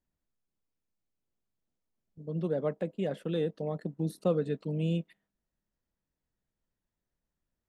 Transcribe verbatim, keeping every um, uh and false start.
বন্ধু, ব্যাপারটা কি আসলে তোমাকে বুঝতে হবে যে তুমি